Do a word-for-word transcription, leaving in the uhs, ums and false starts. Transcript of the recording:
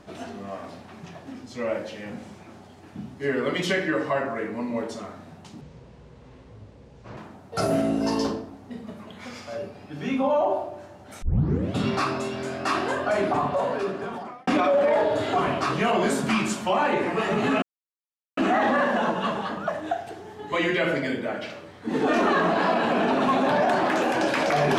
It's alright, champ. Here, let me check your heart rate one more time. The big hole? Hey, yo, this beat's fire. But you're definitely gonna die, Charlie.